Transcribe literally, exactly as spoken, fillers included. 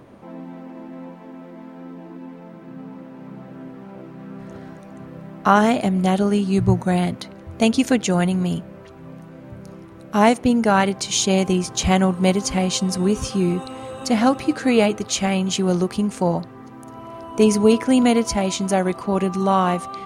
I am Natalie Ubel-Grant. Thank you for joining me. I've been guided to share these channeled meditations with you to help you create the change you are looking for. These weekly meditations are recorded live